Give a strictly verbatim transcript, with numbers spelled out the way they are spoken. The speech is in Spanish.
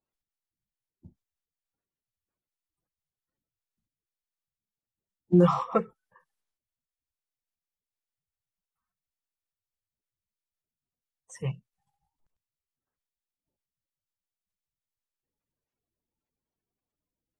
No. Sí.